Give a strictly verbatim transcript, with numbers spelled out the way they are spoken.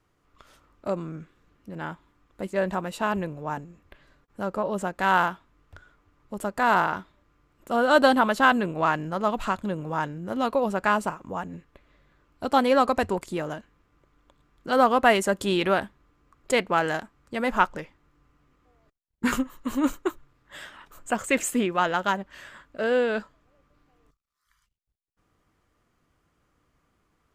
เอิ่มเดี๋ยวนะไปเดินธรรมชาติหนึ่งวันแล้วก็โอซาก้าโอซาก้าเราเดินธรรมชาติหนึ่งวันแล้วเราก็พักหนึ่งวันแล้วเราก็โอซาก้าสามวันแล้วตอนนี้เราก็ไปโตเกียวแล้วแล้วเราก็ไปสกีด้วยเจ็ดวันแล้วยังไม่พักเลย สักสิบสี่วันแล้วกันเออ